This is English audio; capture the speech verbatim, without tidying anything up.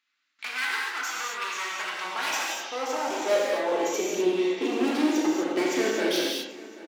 Personal result though is simply the emergence of a better version.